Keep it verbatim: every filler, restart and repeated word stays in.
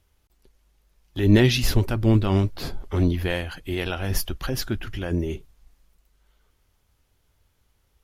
Les neiges y sont abondantes en hiver et elles restent presque toute l'année.